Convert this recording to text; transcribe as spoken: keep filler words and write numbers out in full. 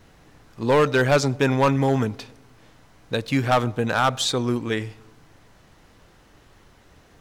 Lord, there hasn't been one moment that you haven't been absolutely